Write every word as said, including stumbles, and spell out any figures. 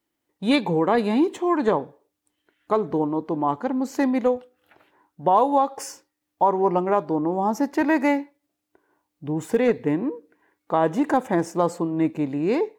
ये घोड़ा यहीं छोड़ जाओ, कल दोनों तुम आकर मुझसे मिलो। बाऊ अक्स और वो लंगड़ा दोनों वहां से चले गए। दूसरे दिन काजी का फैसला सुनने के लिए